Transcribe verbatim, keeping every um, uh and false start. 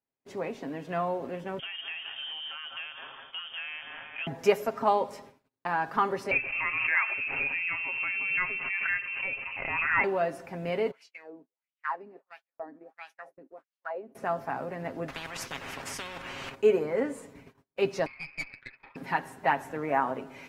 situation. There's no, there's no difficult uh, conversation. I was committed to having a collective bargaining process that would play itself out and that would be respectful. So it is. It just that's that's the reality.